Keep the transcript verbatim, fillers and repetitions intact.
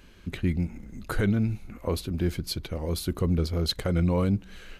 kriegen können, aus dem Defizit herauszukommen. Das heißt, keine neuen